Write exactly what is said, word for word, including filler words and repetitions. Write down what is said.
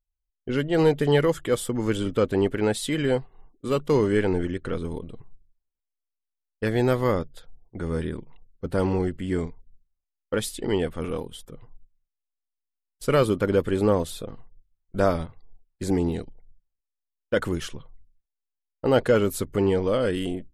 Ежедневные тренировки особого результата не приносили, зато уверенно вели к разводу. «Я виноват», — говорил, — «потому и пью. Прости меня, пожалуйста». Сразу тогда признался. Да, изменил. Так вышло. Она, кажется, поняла и